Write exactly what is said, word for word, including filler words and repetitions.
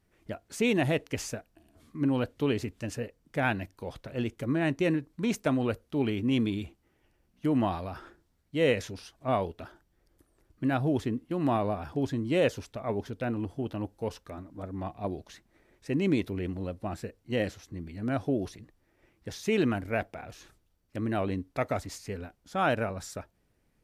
Ja siinä hetkessä minulle tuli sitten se käännekohta. Eli mä en tiennyt, mistä mulle tuli nimi Jumala, Jeesus, auta. Minä huusin Jumalaa, huusin Jeesusta avuksi, jota en ollut huutanut koskaan varmaan avuksi. Se nimi tuli mulle vaan se Jeesus-nimi ja mä huusin. Ja silmän räpäys. Ja minä olin takaisin siellä sairaalassa